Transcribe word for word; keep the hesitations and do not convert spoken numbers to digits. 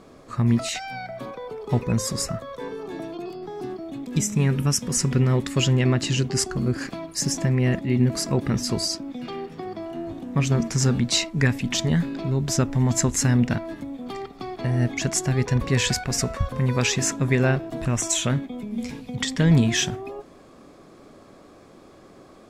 uruchomić OpenSUSE. Istnieją dwa sposoby na utworzenie macierzy dyskowych w systemie Linux OpenSUSE. Można to zrobić graficznie lub za pomocą C M D. Przedstawię ten pierwszy sposób, ponieważ jest o wiele prostszy i czytelniejszy.